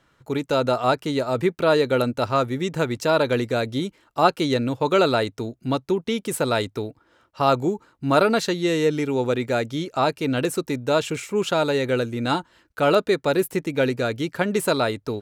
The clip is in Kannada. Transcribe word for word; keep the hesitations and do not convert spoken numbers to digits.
ಕುರಿತಾದ ಆಕೆಯ ಅಭಿಪ್ರಾಯಗಳಂತಹ ವಿವಿಧ ವಿಚಾರಗಳಿಗಾಗಿ ಆಕೆಯನ್ನು ಹೊಗಳಲಾಯಿತು ಮತ್ತು ಟೀಕಿಸಲಾಯಿತು, ಹಾಗೂ ಮರಣಶಯ್ಯೆಯಲ್ಲಿರುವವರಿಗಾಗಿ ಆಕೆ ನಡೆಸುತ್ತಿದ್ದ ಶುಶ್ರೂಷಾಲಯಗಳಲ್ಲಿನ ಕಳಪೆ ಪರಿಸ್ಥಿತಿಗಳಿಗಾಗಿ ಖಂಡಿಸಲಾಯಿತು.